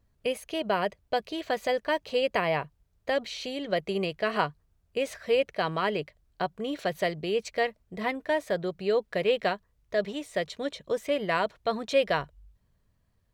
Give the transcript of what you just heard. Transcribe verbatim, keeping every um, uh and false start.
इसके बाद पकी फसल का खेत आया, तब शीलवती ने कहा, इस खेत का मालिक, अपनी फसल बेचकर धन का सदुपयोग करेगा, तभी सचमुच उसे लाभ पहुँचेगा।